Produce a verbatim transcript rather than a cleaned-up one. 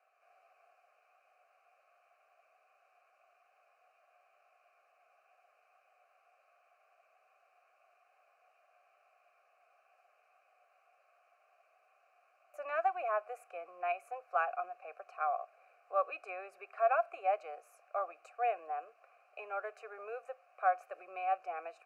So now that we have the skin nice and flat on the paper towel, what we do is we cut off the edges, or we trim them, in order to remove the parts that we may have damaged